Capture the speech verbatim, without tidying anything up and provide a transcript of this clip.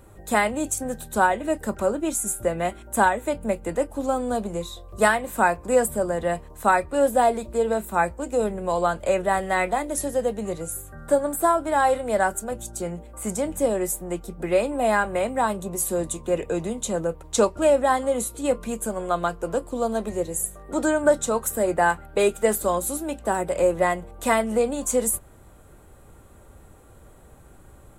Kendi içinde tutarlı ve kapalı bir sisteme tarif etmekte de kullanılabilir. Yani farklı yasaları, farklı özellikleri ve farklı görünümü olan evrenlerden de söz edebiliriz. Tanımsal bir ayrım yaratmak için sicim teorisindeki brain veya membran gibi sözcükleri ödünç alıp çoklu evrenler üstü yapıyı tanımlamakta da kullanabiliriz. Bu durumda çok sayıda, belki de sonsuz miktarda evren kendilerini içerisinde